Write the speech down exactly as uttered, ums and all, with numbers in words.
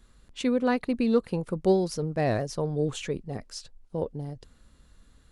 She would likely be looking for bulls and bears on Wall Street next, thought Ned.